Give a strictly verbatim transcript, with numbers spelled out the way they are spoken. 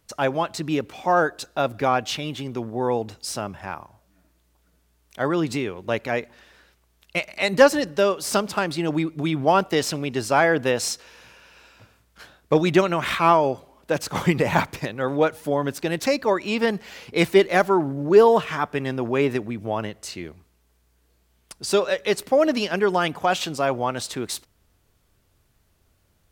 I want to be a part of God changing the world somehow. I really do. Like I, and doesn't it though, sometimes, you know, we, we want this and we desire this, but we don't know how that's going to happen or what form it's going to take, or even if it ever will happen in the way that we want it to. So it's one of the underlying questions I want us to explore.